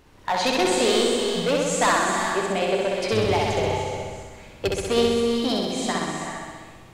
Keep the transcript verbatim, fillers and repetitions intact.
As you can see, this sound is made up of two letters. It's the E sound.